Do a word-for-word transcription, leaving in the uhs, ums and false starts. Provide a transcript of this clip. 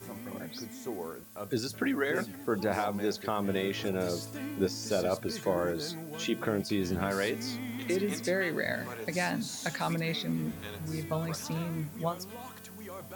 something that could soar. Is this pretty rare for to have this combination of this setup as far as cheap currencies and high rates? It is very rare. Again, a combination we've only seen once.